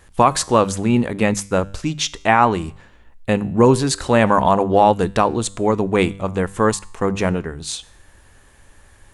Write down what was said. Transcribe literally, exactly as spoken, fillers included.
Foxgloves lean against the pleached alley, and roses clamber on a wall that doubtless bore the weight of their first progenitors.